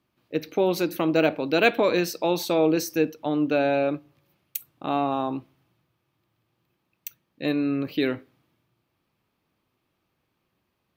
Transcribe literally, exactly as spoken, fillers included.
it pulls it from the repo. The repo is also listed on the um, in here.